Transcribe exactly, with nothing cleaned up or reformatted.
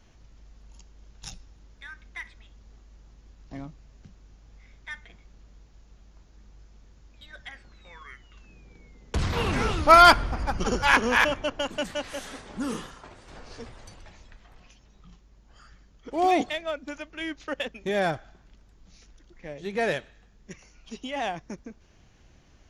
Don't touch me. Hang on. Stop it. You ask for it. Wait, hang on, there's a blueprint. Yeah. Okay. Did you get it? Yeah.